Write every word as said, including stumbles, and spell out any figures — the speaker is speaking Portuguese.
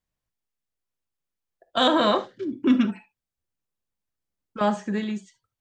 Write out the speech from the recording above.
Aham. Nossa, que delícia.